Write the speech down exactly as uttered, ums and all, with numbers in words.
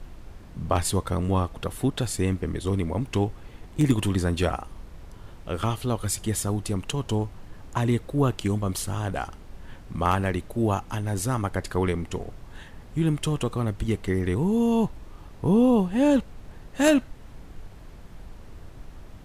Basi wakaamua kutafuta sehemu pembezoni mwa mto ili kutuliza njaa. Ghafla wakasikia sauti ya mtoto aliyekuwa akiomba msaada, maana alikuwa anazama katika ule mto. Yule mtoto akawa anapiga kelele, "Oh! Oh, help! Help!"